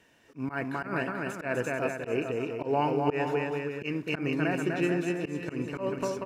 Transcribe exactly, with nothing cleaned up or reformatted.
my current status update, along with incoming messages, incoming codes,